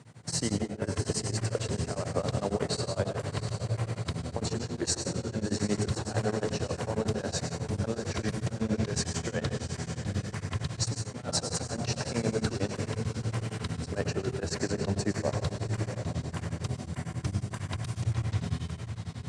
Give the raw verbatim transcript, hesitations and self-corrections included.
see that this is touching the caliper on the waist side. Once you make this and you need to tie the wrench up on the disc and literally turn the disc straight. Just come out so it's a chain in between to make sure the disc isn't gone too far.